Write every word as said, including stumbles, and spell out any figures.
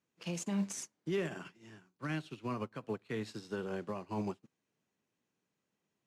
Case notes? Yeah, yeah. Brant's was one of a couple of cases that I brought home with me.